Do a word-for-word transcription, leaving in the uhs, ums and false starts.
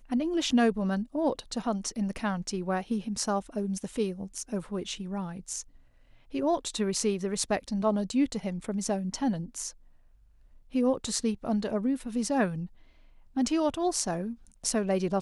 An English nobleman ought to hunt in the county where he himself owns the fields over which he rides. He ought to receive the respect and honour due to him from his own tenants. He ought to sleep under a roof of his own, and he ought also, so Lady Lovelace